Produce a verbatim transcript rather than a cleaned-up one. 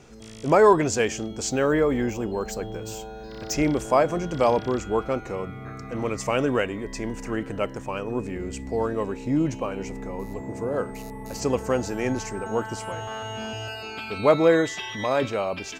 In my organization, the scenario usually works like this. A team of five hundred developers work on code, and when it's finally ready, a team of three conduct the final reviews, poring over huge binders of code looking for errors. I still have friends in the industry that work this way. With web layers, my job is to